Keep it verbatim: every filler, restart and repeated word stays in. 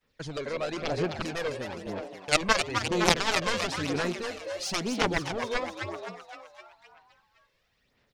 del Real Madrid para ser primeros de grupo. El martes, Villarreal Manchester United, Sevilla Wolfsburgo.